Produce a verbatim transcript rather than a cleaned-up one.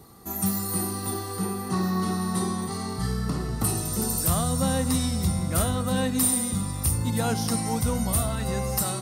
Говори, говори, я ж буду маяться.